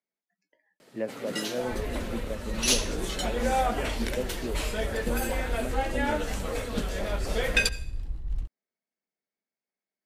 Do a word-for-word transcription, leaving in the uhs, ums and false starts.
Las variedades ricas en hierro, magnesio y calcio son las más comunes.